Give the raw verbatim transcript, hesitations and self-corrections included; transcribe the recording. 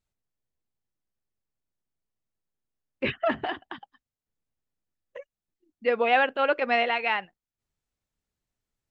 Yo voy a ver todo lo que me dé la gana.